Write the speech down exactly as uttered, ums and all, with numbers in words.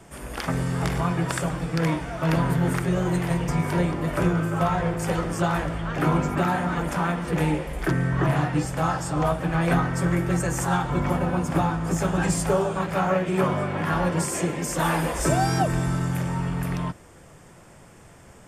I pondered something great. My lungs will fill and then deflate. The fuel fire, exhale desire. No one's die on my time today. I had these thoughts so often I ought to replace that slot with one of one's bought. Cause someone just stole my car radio, and now I just sit in silence.